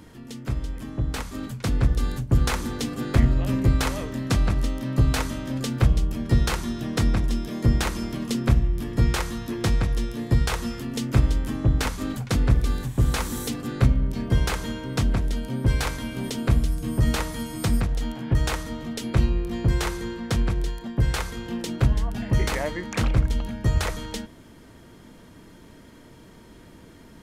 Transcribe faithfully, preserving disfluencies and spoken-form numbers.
Gabby.